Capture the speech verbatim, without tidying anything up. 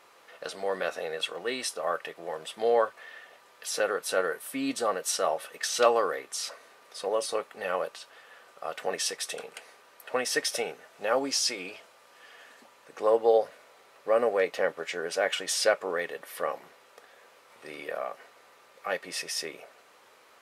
As more methane is released, the Arctic warms more, et cetera, et cetera. It feeds on itself, accelerates. So let's look now at uh, twenty sixteen. twenty sixteen, now we see the global runaway temperature is actually separated from the uh, I P C C.